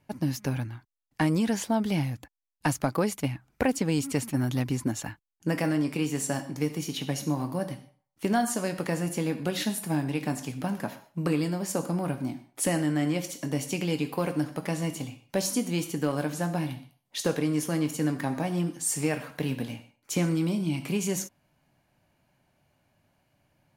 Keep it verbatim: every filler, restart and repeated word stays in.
в одну сторону. Они расслабляют, а спокойствие противоестественно для бизнеса. Накануне кризиса две тысячи восьмого года финансовые показатели большинства американских банков были на высоком уровне. Цены на нефть достигли рекордных показателей – почти двести долларов за баррель, что принесло нефтяным компаниям сверхприбыли. Тем не менее, кризис